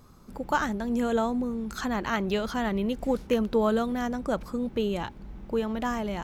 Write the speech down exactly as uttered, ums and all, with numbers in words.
กูก็อ่านตั้งเยอะแล้วมึงขนาดอ่านเยอะขนาดนี้นี่กูเตรียมตัวเรื่องหน้าตั้งเกือบครึ่งปีอะกูยังไม่ได้เลยอะ